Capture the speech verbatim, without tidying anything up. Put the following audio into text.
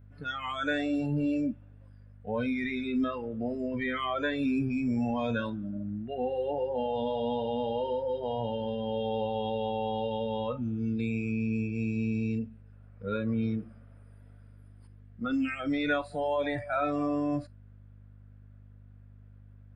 عليهم غير المغضوب عليهم ولا الضالين آمين. من عمل صالحا